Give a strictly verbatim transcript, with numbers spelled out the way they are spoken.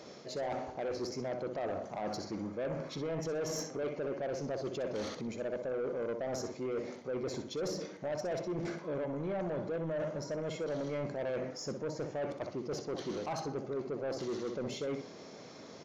aceea are susținerea totală a acestui guvern și, bineînțeles, proiectele care sunt asociate Timișoara Capitală Europeană să fie proiect de succes. În același timp, România modernă înseamnă și o Românie în care se pot să faci activități sportive. Astfel de proiecte vreau să dezvoltăm și aici.